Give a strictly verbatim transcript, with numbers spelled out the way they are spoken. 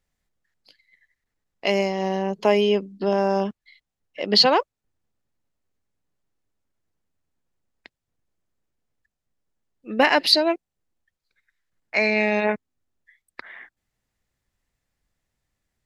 آه طيب آه مش انا. بقى مش انا. آه